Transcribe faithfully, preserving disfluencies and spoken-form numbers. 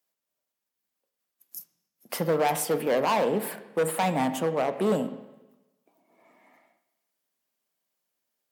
to the rest of your life with financial well-being.